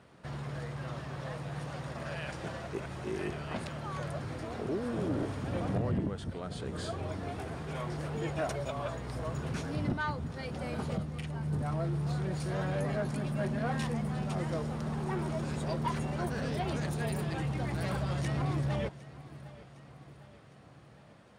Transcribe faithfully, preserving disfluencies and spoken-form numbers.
Ooh, more U S classics. Niet normaal twee deze. Ja, maar het is een beetje ruimte in de auto.